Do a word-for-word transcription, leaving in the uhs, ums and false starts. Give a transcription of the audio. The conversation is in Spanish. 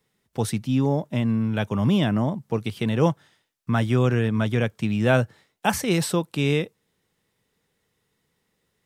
positivo en la economía, ¿no? Porque generó mayor, mayor actividad. ¿Hace eso que